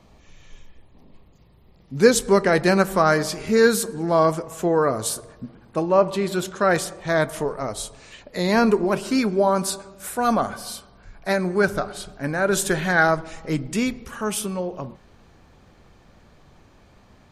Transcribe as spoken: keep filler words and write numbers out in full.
This book identifies his love for us, the love Jesus Christ had for us, and what he wants from us and with us, and that is to have a deep personal